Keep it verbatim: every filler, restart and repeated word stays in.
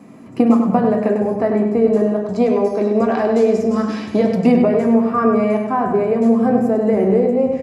كما قبل لك المنتاليتي القديمه وكان المراه اللي اسمها يا طبيبه يا محاميه يا قاضيه يا مهندسه. لا لا لا